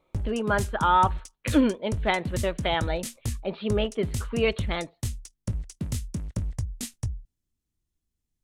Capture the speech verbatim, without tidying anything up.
three months off in France with her family, and she made this queer trans